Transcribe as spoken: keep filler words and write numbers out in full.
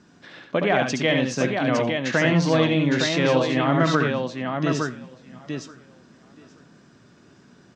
But, but yeah, it's again, it's like, you know, again, translating your skills. You know, I remember, you know, I remember this.